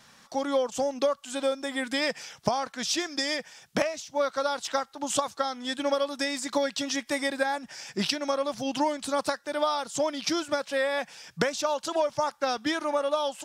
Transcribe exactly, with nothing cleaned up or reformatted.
koruyor. Son dört yüze de önde girdi. Farkı şimdi beş boya kadar çıkarttı bu Safkan. yedi numaralı Daisiko ikincilikte geriden. iki numaralı Foodroint'in atakları var. Son iki yüz metreye beş altı boy farkla bir numaralı Ağustos